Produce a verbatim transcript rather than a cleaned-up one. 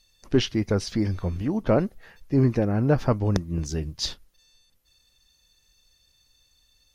besteht aus vielen Computern, die miteinander verbunden sind.